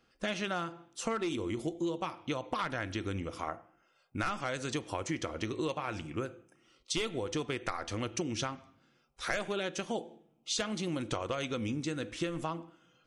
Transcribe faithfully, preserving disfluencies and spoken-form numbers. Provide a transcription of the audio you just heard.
但是呢，村里有一户恶霸要霸占这个女孩，男孩子就跑去找这个恶霸理论，结果就被打成了重伤。抬回来之后，乡亲们找到一个民间的偏方，